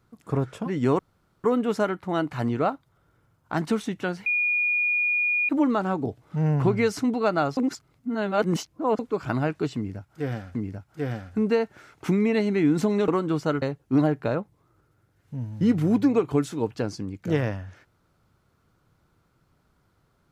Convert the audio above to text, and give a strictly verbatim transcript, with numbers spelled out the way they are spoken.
그렇죠. 근데 여론조사를 통한 단일화 안철수 입장에서 해볼만 하고 음. 거기에 승부가 나서 속도 가능할 것입니다. 예. 예. 근데 국민의힘의 윤석열 여론조사를 응할까요? 음. 이 모든 걸 걸 수가 없지 않습니까? 예.